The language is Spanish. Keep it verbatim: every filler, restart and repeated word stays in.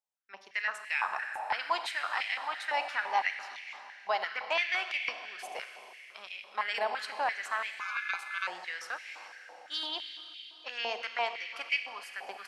Me quité las gafas. Hay mucho, hay, hay mucho de qué hablar aquí. Bueno, depende de qué te guste. Eh, me alegra mucho que vayas a venir. Es maravilloso. Y eh, depende, ¿qué te gusta? ¿Te gusta